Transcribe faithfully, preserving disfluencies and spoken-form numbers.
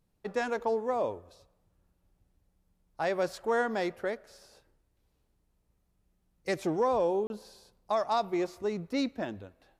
identical rows. I have a square matrix. Its rows are obviously dependent.